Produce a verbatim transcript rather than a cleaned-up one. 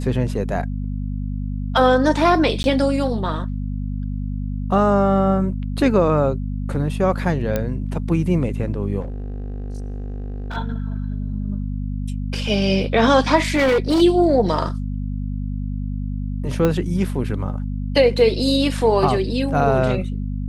随身携带。呃，那他每天都用吗？嗯，这个可能需要看人，他不一定每天都用。OK，然后它是衣物吗？你说的是衣服是吗？对对，衣服啊，就衣物这呃，个是。